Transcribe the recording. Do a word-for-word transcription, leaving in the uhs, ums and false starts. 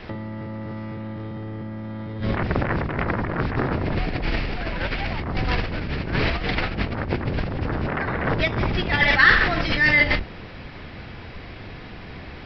Jetzt ist die gerade wach und Sie hören